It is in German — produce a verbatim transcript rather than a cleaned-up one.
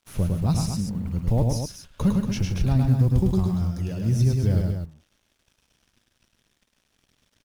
Von Wasten und Reports konnten schon kleinere Programme realisiert werden.